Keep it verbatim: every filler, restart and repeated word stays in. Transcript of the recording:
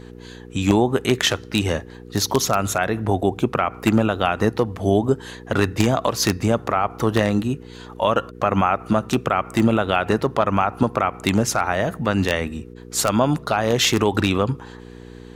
योग एक शक्ति है जिसको सांसारिक भोगों की प्राप्ति में लगा दे तो भोग, रिद्धियां और सिद्धियां प्राप्त हो जाएंगी, और परमात्मा की प्राप्ति में लगा दे तो परमात्मा प्राप्ति में सहायक बन जाएगी। समम काय शिरोग्रीवम